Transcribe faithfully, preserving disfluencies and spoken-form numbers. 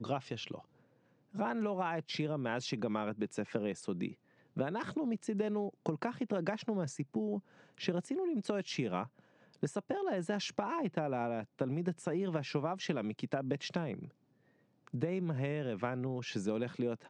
הגרפיה שלו. רן לא ראה את שירה מאז שגמר את בית ספר היסודי, ואנחנו מצידנו כל כך התרגשנו מהסיפור שרצינו למצוא את שירה, לספר לה איזה השפעה הייתה לה על התלמיד הצעיר והשובב שלה מכיתה בית שתיים. די מהר הבנו שזה הולך להיות